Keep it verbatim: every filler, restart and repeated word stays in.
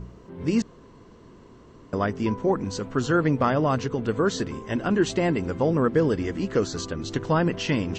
These highlight the importance of preserving biological diversity and understanding the vulnerability of ecosystems to climate change.